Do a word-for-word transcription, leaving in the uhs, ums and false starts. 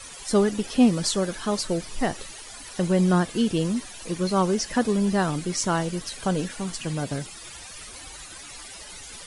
so it became a sort of household pet, and when not eating, it was always cuddling down beside its funny foster mother.